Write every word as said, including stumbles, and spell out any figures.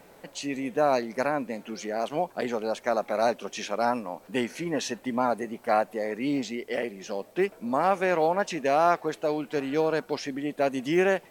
ci ridà il grande entusiasmo. A Isola della Scala peraltro ci saranno dei fine settimana dedicati ai risi e ai risotti, ma Verona ci dà questa ulteriore possibilità di dire